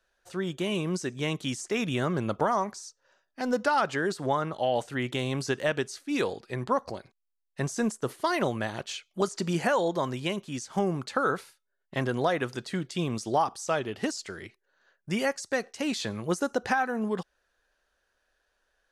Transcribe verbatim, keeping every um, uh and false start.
three games at Yankee Stadium in the Bronx, and the Dodgers won all three games at Ebbets Field in Brooklyn. And since the final match was to be held on the Yankees' home turf, and in light of the two teams' lopsided history, the expectation was that the pattern would